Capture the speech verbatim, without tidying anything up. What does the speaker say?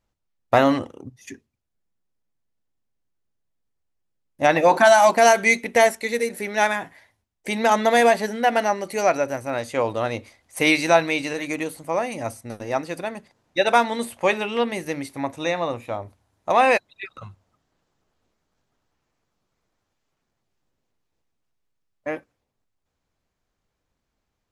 Ben onu şu- yani o kadar o kadar büyük bir ters köşe değil. Filmler filmi anlamaya başladığında hemen anlatıyorlar zaten sana şey oldu. Hani seyirciler meyircileri görüyorsun falan ya aslında. Yanlış hatırlamıyorum. Ya da ben bunu spoilerlı mı izlemiştim hatırlayamadım şu an. Ama evet biliyordum. Evet.